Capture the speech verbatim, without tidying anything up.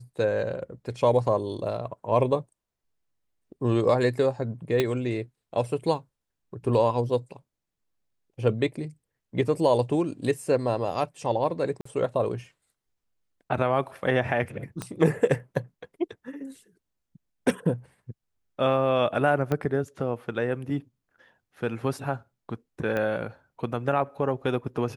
بت- بتتشعبط على العارضة. وراح لقيت لي واحد جاي يقول لي عاوز تطلع؟ قلت له اه عاوز اطلع. فشبك لي، جيت اطلع على طول، لسه ما ما قعدتش على العارضة لقيت نفسي وقعت على وشي. انا معاكم في اي حاجه. اه لا، انا فاكر يا اسطى في الايام دي، في الفسحه كنت آه كنا بنلعب كوره وكده، كنت